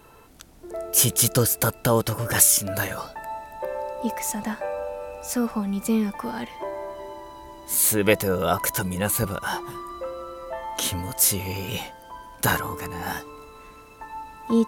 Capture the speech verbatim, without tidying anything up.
父と慕った男が死んだよ。戦だ。双方に善悪はある。すべてを悪とみなせば気持ちいいだろうがな。いい